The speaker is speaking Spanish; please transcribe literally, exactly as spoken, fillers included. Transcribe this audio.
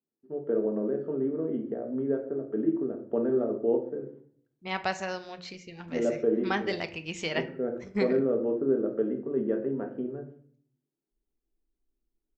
pero bueno, lees un libro y ya miraste la película, ponen las voces Me ha pasado muchísimas de la veces, más de película. la que quisiera. Exacto, ponen las voces de la película y ya te imaginas